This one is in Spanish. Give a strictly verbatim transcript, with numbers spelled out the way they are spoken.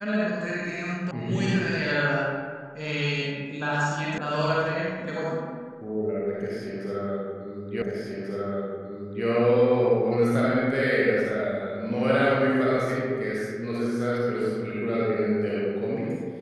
lo encontré que tiene un tono muy Ujú. entretenido, la verdad. Eh, la siguiente, la dos o la tres, ¿te gustan? Uh, la verdad que sí, o sea, mm, yo que sí, o sea, mm, yo honestamente, o sea, no era muy fan así porque es no sé si sabes, pero esas películas vienen de un cómic.